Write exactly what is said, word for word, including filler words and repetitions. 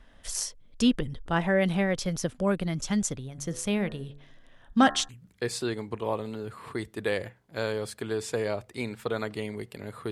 deepened by her inheritance of Morgan intensity and sincerity. Much är sugen på att dra den nu, skit i det. Jag skulle säga att inför denna gameweeken är skit